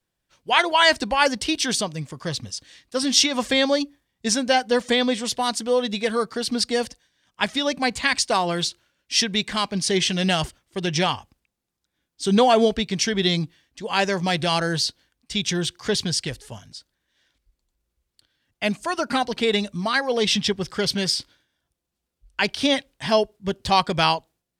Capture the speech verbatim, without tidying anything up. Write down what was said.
Why do I have to buy the teacher something for Christmas? Doesn't she have a family? Isn't that their family's responsibility to get her a Christmas gift? I feel like my tax dollars should be compensation enough for the job. So no, I won't be contributing to either of my daughter's teachers' Christmas gift funds. And further complicating my relationship with Christmas, I can't help but talk about